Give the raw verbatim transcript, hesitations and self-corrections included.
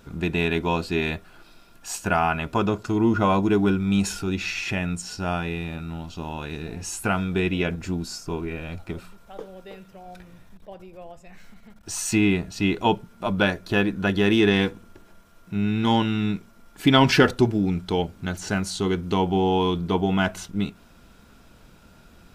vedere cose strane. Poi Doctor Who aveva pure quel misto di scienza e non lo so, e stramberia giusto che... che... Ho dentro un po' di cose. Sì, sì, oh, vabbè, chiari- da chiarire non... fino a un certo punto, nel senso che dopo, dopo Matt Smith...